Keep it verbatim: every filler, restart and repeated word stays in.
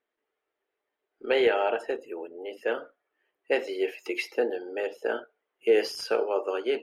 Ma yeɣra tadiwennit-a, ad yaf deg-s tanemmirt-a i as-ttawaḍeɣ yal ass.